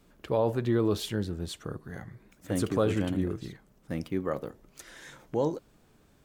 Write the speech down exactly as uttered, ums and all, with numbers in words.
To all the dear listeners of this program, Thank it's a pleasure to be with you. Thank you, brother. Well,